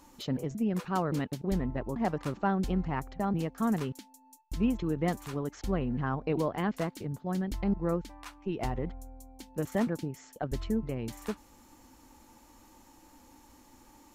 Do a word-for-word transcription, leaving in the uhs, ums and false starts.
is the empowerment of women that will have a profound impact on the economy. These two events will explain how it will affect employment and growth, he added. The centerpiece of the two days of